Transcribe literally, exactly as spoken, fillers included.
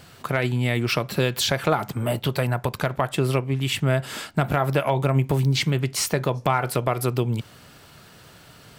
Ukrainie już od trzech lat. My tutaj na Podkarpaciu zrobiliśmy naprawdę ogrom i powinniśmy być z tego bardzo, bardzo dumni.